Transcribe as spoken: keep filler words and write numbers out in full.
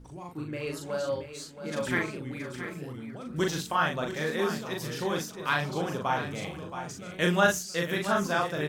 we may as well, you know, try to get weird with it. Which is fine. Like, it is, it's a choice. I'm going to buy the game. Unless, if it comes out that